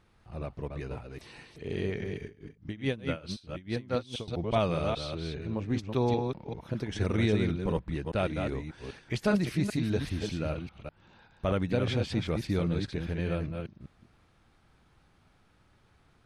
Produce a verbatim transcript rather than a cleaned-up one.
a la propiedad. Eh, viviendas, viviendas ocupadas, eh, hemos visto gente que se ríe del propietario. Es tan difícil legislar para evitar esas situaciones que generan